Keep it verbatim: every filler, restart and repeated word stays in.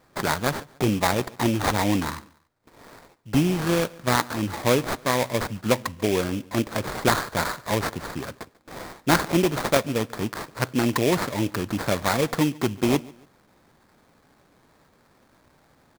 Lagers im Wald eine Sauna. Diese war ein Holzbau aus Blockbohlen und als Flachdach ausgeführt. Nach Ende des Zweiten Weltkriegs hat mein Großonkel die Verwaltung gebeten,